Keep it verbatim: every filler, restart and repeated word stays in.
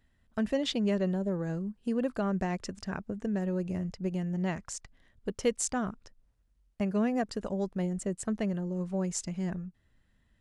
On finishing yet another row, he would have gone back to the top of the meadow again to begin the next, but Tit stopped, and going up to the old man said something in a low voice to him.